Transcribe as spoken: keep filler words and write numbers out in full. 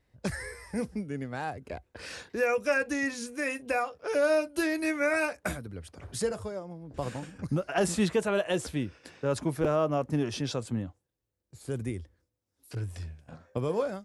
اديني معاك يا غادي جديده اديني معاك دابا باش طرا سير اخويا باردون اسفي كتعمل اسفي تكون فيها نهار اثنين وعشرين شهر ثمانية سرديل سرديل ابا بويا